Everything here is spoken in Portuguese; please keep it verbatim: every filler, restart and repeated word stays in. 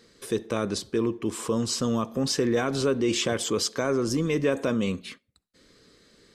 afetadas pelo tufão são aconselhados a deixar suas casas imediatamente.